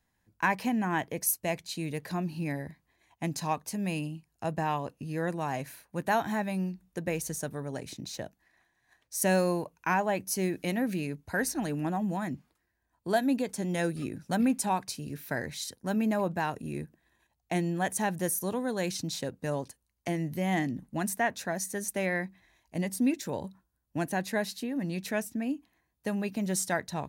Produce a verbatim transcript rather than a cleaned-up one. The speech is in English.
I cannot expect you to come here and talk to me about your life without having the basis of a relationship. So I like to interview personally, one-on-one. Let me get to know you. Let me talk to you first. Let me know about you. And let's have this little relationship built. And then once that trust is there and it's mutual, once I trust you and you trust me, then we can just start talking.